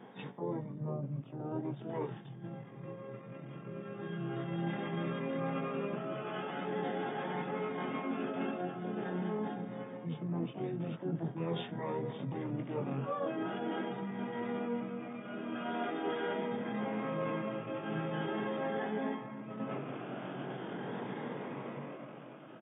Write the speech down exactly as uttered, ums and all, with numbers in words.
Scoring on Charlie's left. He's the most dangerous group of best minds to be together.